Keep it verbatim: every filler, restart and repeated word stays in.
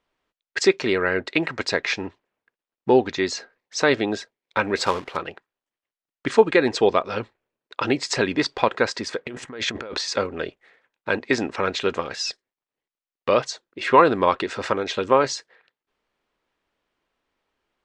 particularly around income protection, mortgages, savings and retirement planning. Before we get into all that though, I need to tell you this podcast is for information purposes only and isn't financial advice. But if you are in the market for financial advice,